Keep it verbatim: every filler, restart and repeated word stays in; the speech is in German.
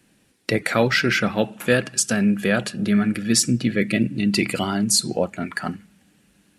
Der cauchysche Hauptwert ist ein Wert, den man gewissen divergenten Integralen zuordnen kann.